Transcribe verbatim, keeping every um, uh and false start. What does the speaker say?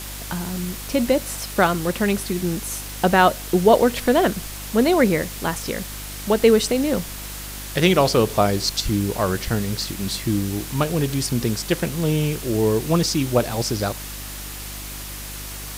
um, tidbits from returning students about what worked for them when they were here last year, what they wish they knew. I think it also applies to our returning students who might want to do some things differently or want to see what else is out